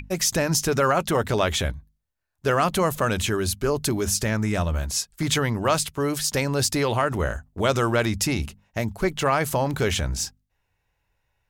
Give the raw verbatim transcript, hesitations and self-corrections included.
extends to their outdoor collection. Their outdoor furniture is built to withstand the elements, featuring rust-proof stainless steel hardware, weather-ready teak, and quick-dry foam cushions.